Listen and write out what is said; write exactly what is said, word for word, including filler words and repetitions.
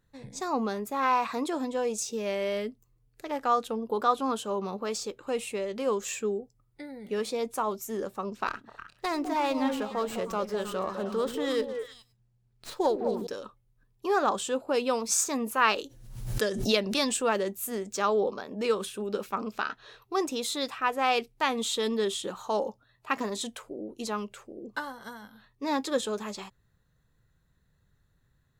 嗯、像我们在很久很久以前，大概高中国高中的时候，我们会写会学六书，嗯，有一些造字的方法，但在那时候学造字的时候，很多是错误的，因为老师会用现在的演变出来的字教我们六书的方法。问题是他在诞生的时候，他可能是图一张图，嗯嗯，那这个时候他才